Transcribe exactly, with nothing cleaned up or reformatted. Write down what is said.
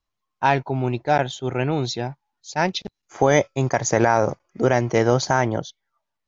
Al comunicar su renuncia, Sánchez fue encarcelado durante dos años.